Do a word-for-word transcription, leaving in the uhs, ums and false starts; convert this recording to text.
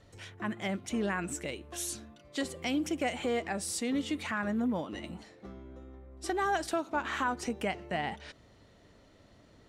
and empty landscapes. Just aim to get here as soon as you can in the morning. So now let's talk about how to get there.